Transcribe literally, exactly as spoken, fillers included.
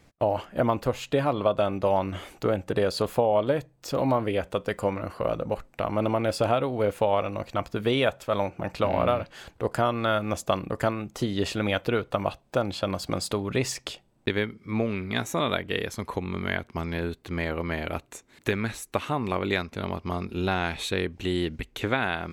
ja, är man törstig halva den dagen, då är inte det så farligt om man vet att det kommer en sjö där borta. Men när man är så här oerfaren och knappt vet vad långt man klarar, mm. då kan nästan då kan tio kilometer utan vatten kännas som en stor risk. Det är väl många sådana där grejer som kommer med att man är ute mer och mer. Att det mesta handlar väl egentligen om att man lär sig bli bekväm